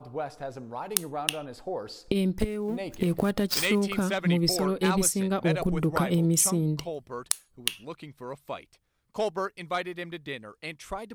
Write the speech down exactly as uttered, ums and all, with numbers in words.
empeewo ekwata kisooka mu bisolo ebisinga okudduka emisinde. Colbert invited him to dinner and tried to